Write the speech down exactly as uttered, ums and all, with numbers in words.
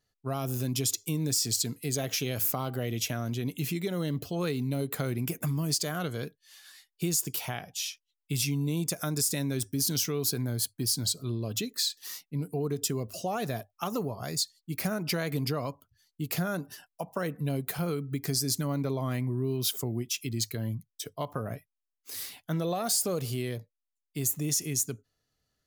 rather than just in the system is actually a far greater challenge. And if you're going to employ no code and get the most out of it, here's the catch, is you need to understand those business rules and those business logics in order to apply that. Otherwise, you can't drag and drop. You can't operate no code because there's no underlying rules for which it is going to operate. And the last thought here is this is the